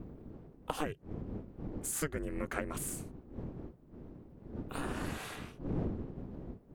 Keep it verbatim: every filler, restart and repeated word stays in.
はい、すぐに向かいます。